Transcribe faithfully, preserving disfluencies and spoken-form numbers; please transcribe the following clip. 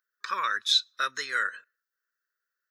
parts of the earth.